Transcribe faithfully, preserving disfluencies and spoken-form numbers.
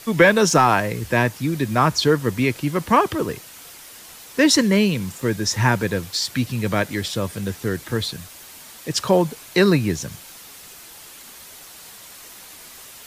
to Benazai that you did not serve Rabbi Akiva properly. There's a name for this habit of speaking about yourself in the third person. It's called Iliism.